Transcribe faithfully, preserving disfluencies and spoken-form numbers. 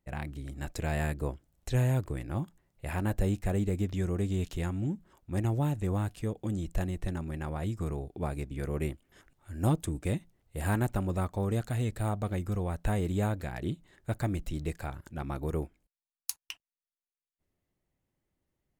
rangi na triangle. Triangle ĩno yahana ta ikarĩire gĩthiũrũrĩ gĩkĩamu, mwena wa thĩ wakĩo ũnyitanĩte na mwena wa igũrũ wa gĩthiũrũrĩ. No tuge yahana ta mũthako ũrĩa kahĩĩ kahambaga igũrũ wa taĩri ya ngari gakamĩtindĩka na magũrũ.